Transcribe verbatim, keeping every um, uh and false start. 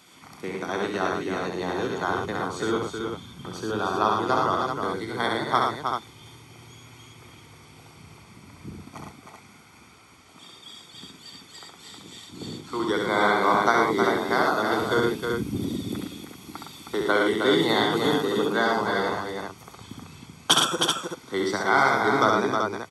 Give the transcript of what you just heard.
Hiện tại bây giờ thì nhà, nhà nước đã cái hồi xưa hồi xưa làm lâu dữ lắm rồi, lắm rồi chỉ có hai mét thôi thôi. Khu vực ngọn Tân thì khá là đông dân cư. Thì từ vị trí nhà của những chị mình ra ngoài thị xã Vĩnh Bình